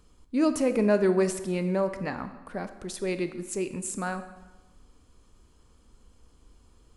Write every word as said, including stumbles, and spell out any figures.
You'll take another whiskey and milk now, Kraft persuaded with Satan's smile.